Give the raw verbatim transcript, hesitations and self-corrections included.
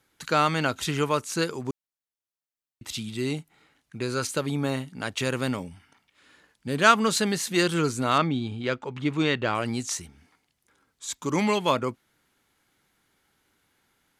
Potkáme na křižovatce u třídy, kde zastavíme na červenou. Nedávno se mi svěřil známý, jak obdivuje dálnici. Z Krumlova do